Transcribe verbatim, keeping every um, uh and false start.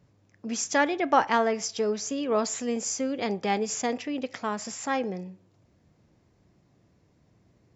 we studied about Alex Josey, Rosaline Soon and Denis Santry in the class assignment